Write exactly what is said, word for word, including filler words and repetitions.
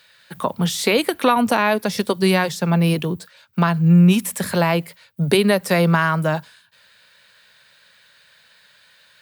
Er komen zeker klanten uit als je het op de juiste manier doet. Maar niet tegelijk binnen twee maanden.